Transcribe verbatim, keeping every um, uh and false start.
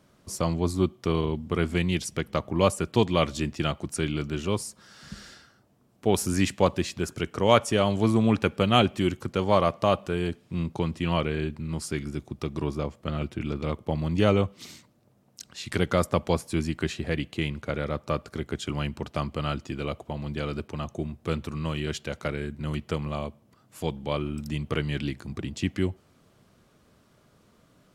S-am văzut reveniri spectaculoase, tot la Argentina cu țările de jos. Poți să zici poate și despre Croația. Am văzut multe penaltiuri, câteva ratate. În continuare nu se execută grozav penaltiurile de la Cupa Mondială. Și cred că asta poate să-ți o zică și Harry Kane, care a ratat, cred că, cel mai important penalti de la Cupa Mondială de până acum pentru noi ăștia care ne uităm la fotbal din Premier League în principiu.